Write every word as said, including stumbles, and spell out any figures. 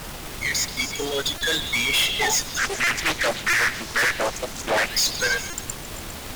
Its ecological niche is completely competent to build lots of flying squirrels.